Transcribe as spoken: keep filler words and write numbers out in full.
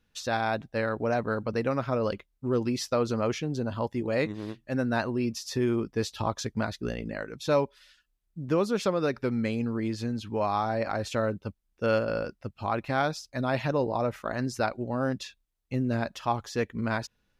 sad, they're whatever, but they don't know how to like release those emotions in a healthy way. Mm-hmm. And then that leads to this toxic masculinity narrative. So those are some of like the main reasons why I started the, the, the podcast. And I had a lot of friends that weren't in that toxic masculinity